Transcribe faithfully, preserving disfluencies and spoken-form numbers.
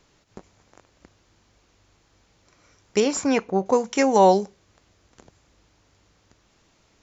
песни куколки лол